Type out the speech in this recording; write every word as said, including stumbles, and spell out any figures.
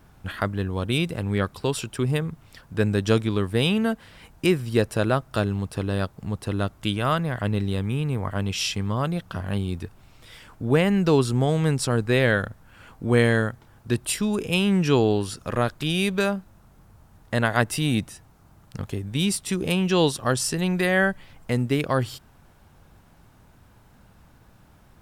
حبل الوريد, and we are closer to him than the jugular vein. إذ يتلقى المتلقيان عن اليمين وعن الشمال قعيد. When those moments are there where the two angels, Raqib and Atid, okay, these two angels are sitting there and they are